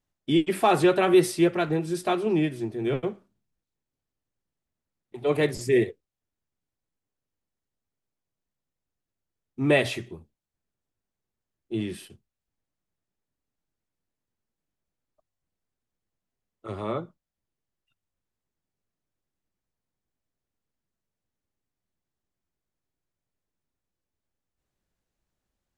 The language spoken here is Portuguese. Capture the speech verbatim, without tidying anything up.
e fazer a travessia para dentro dos Estados Unidos, entendeu? Então quer dizer, México, isso. Aham.